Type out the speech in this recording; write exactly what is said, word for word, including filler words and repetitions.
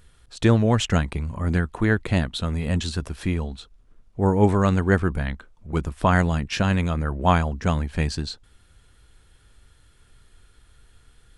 Still more striking are their queer camps on the edges of the fields, or over on the riverbank, with the firelight shining on their wild, jolly faces.